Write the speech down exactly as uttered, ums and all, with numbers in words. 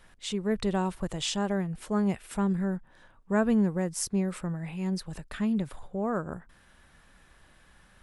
She ripped it off with a shudder and flung it from her, rubbing the red smear from her hands with a kind of horror.